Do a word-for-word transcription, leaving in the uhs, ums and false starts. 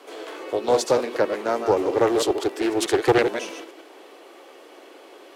o no están encaminando a lograr los objetivos que queremos,